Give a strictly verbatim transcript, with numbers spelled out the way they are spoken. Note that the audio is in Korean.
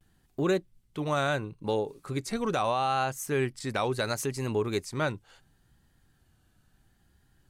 오랫동안 뭐 그게 책으로 나왔을지 나오지 않았을지는 모르겠지만